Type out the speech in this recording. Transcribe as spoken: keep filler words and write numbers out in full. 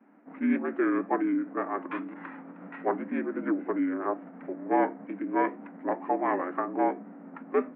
พี่ไม่เจอพอดีแต่อาจจะเป็นวันที่พี่ไม่ได้อยู่พอดีนะครับผมก็จริงๆก็รับเข้ามาหลายครั้งก็